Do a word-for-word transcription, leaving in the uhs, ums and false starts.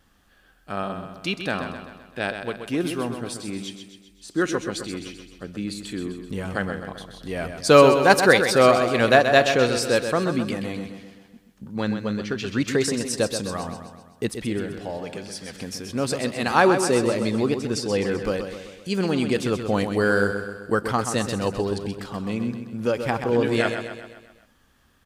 Um, deep down, that what gives Rome prestige, spiritual prestige, are these two yeah. primary apostles. Yeah. yeah. So, so that's, that's great. great. So, so you know, that, that shows us that from the beginning, when, when the church is retracing its steps in Rome, it's Peter and Paul that gives it significance. There's no, and, and I would say, I mean, we'll get to this later, but even when you get to the point where, where Constantinople is becoming the capital of the